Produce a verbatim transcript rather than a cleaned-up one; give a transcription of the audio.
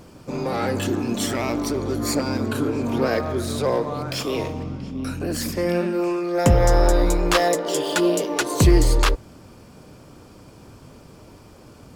Mine couldn't drop till the time couldn't black was all you can't understand the line that you hear. It's just